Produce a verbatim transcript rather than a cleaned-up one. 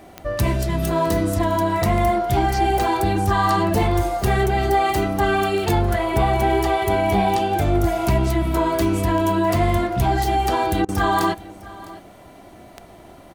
Catch a falling star and catch it in your pocket. Never let it fade away. Catch a falling star and catch it in your pocket.